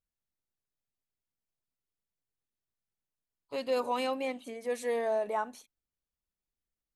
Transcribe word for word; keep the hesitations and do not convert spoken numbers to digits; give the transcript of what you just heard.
对对，黄油面皮就是凉皮。